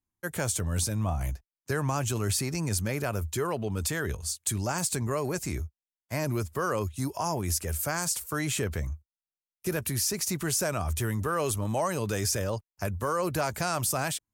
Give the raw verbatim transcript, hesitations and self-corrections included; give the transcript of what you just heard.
their customers in mind. Their modular seating is made out of durable materials to last and grow with you. And with Burrow, you always get fast, free shipping. Get up to sixty percent off during Burrow's Memorial Day sale at burrow.com slash